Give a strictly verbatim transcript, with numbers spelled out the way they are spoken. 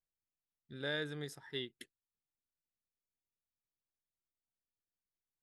لازم يصحيك.